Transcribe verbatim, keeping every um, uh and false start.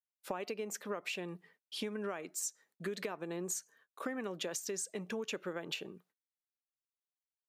fight against corruption, human rights, good governance, criminal justice, and torture prevention.